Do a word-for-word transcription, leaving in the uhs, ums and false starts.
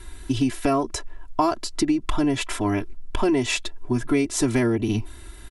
he felt, ought to be punished for it, punished with great severity.